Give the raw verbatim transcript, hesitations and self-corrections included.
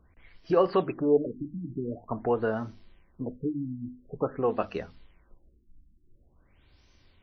He also became a jazz composer in Czechoslovakia.